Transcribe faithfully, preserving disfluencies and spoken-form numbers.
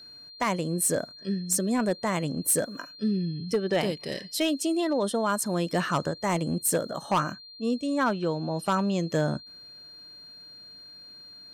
带领者，嗯，什么样的带领者嘛，嗯，对不对？对对。所以今天如果说我要成为一个好的带领者的话，你一定要有某方面的